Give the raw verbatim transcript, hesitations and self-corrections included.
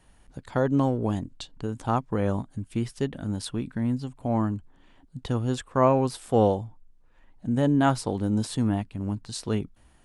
The cardinal went to the top rail and feasted on the sweet grains of corn until his craw was full, and then nestled in the sumac and went to sleep.